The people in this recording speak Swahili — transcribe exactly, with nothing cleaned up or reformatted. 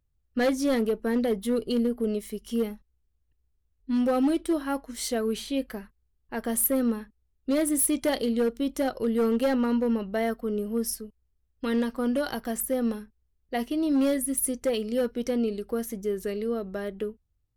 maji yangepanda juu ili kunifikia. Mbwa mwitu hakushawishika, akasema, miezi sita iliyopita uliongea mambo mabaya kunihusu. Mwanakondoo akasema, lakini miezi sita iliyopita nilikuwa sijazaliwa bado.